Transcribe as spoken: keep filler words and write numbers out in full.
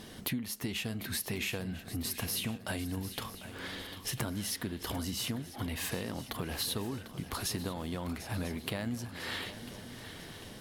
Tulle Station to Station, une station à une autre. C'est un disque de transition, en effet, entre la soul du précédent Young Americans